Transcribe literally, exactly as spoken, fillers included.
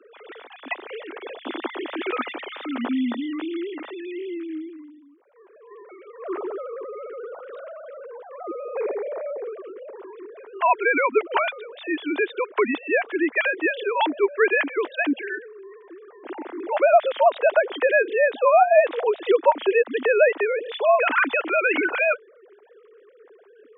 l'heure de pointe, c'est sous escorte policière que les Canadiens se rendent au Prudential Center. Bon, ben alors ce soir, c'est l'attaque du Canadien saura être aussi opportuniste qu'elle a été un soir à quatre heures de grève.